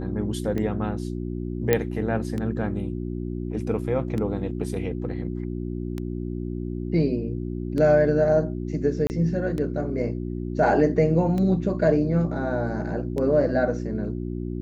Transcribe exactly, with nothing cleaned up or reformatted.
Me gustaría más ver que el Arsenal gane el trofeo a que lo gane el P S G, por ejemplo. Sí, la verdad, si te soy sincero, yo también. O sea, le tengo mucho cariño a- al juego del Arsenal.